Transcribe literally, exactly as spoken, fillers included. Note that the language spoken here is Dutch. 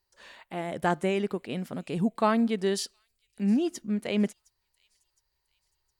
Uh, daar deel ik ook in van, oké, okay, hoe kan je dus niet meteen met